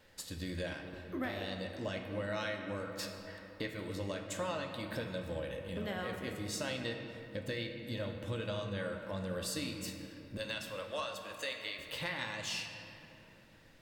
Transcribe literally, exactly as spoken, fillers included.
to do that. Right. And like where I worked, if it was electronic, you couldn't avoid it. You know, no. if, if you signed it, if they, you know, put it on their on their receipt, then that's what it was. But if they gave cash,